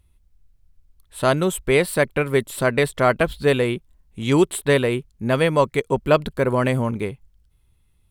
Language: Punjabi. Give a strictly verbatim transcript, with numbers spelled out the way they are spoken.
ਸਾਨੂੰ ਸਪੇਸ ਸੈਕਟਰ ਵਿੱਚ ਸਾਡੇ ਸਟਾਰਟਅੱਪਸ ਦੇ ਲਈ, ਯੂਥਸ ਦੇ ਲਈ ਨਵੇਂ ਮੌਕੇ ਉਪਲਬਧ ਕਰਵਾਉਣੇ ਹੋਣਗੇ।